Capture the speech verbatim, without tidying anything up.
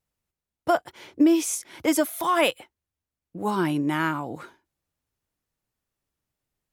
But, miss, there's a fight. Why now?